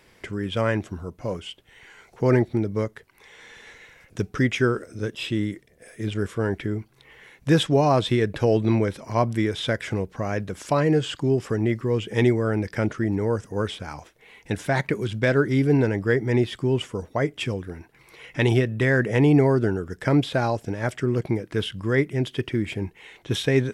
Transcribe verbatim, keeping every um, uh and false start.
to resign from her post. Quoting from the book, the preacher that she is referring to, "This was," he had told them with obvious sectional pride, "the finest school for Negroes anywhere in the country, north or south. In fact, it was better even than a great many schools for white children. And he had dared any Northerner to come south and after looking at this great institution to say that